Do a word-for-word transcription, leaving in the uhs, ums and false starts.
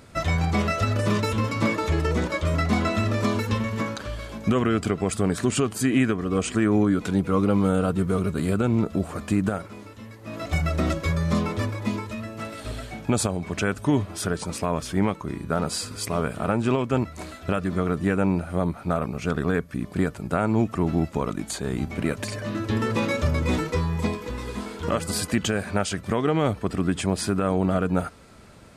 Dobro jutro, poštovani slušalci, i dobrodošli u jutarnji program Radio Beograda jedan, Uhvati dan. Na samom početku, srećna slava svima koji danas slave Aranđelovdan. Radio Beograd jedan vam naravno želi lep i prijatan dan u krugu porodice i prijatelja. A što se tiče našeg programa, potrudit ćemo se da u naredna